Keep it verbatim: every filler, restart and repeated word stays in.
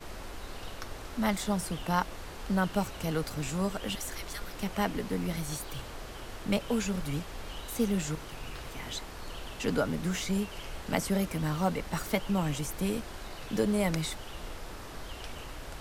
Malchance ou pas, n'importe quel autre jour, je serais bien incapable de lui résister. Mais aujourd'hui, c'est le jour du mariage. Je dois me doucher, m'assurer que ma robe est parfaitement ajustée, donner à mes cheveux